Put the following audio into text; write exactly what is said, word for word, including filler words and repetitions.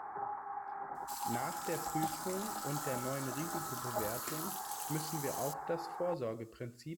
Nach der Prüfung und der neuen Risikobewertung müssen wir auch das Vorsorgeprinzip